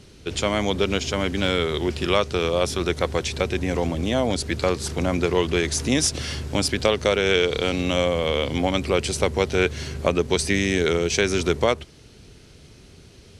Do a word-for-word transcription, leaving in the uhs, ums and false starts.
Cea mai modernă și cea mai bine utilată astfel de capacitate din România, un spital, spuneam, de rol doi extins, un spital care în, în momentul acesta poate adăposti șaizeci de paturi.